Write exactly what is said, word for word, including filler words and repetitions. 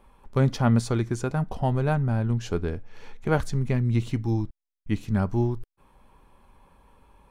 با این چند مثالی که زدم کاملا معلوم شده که وقتی میگم یکی بود، یکی نبود،